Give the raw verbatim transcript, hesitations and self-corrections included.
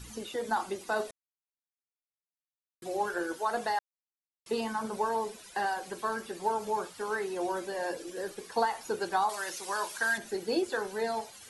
He should not be focused on the border. What about being on the world, uh, the verge of World War Three, or the, the, the collapse of the dollar as the world currency? These are real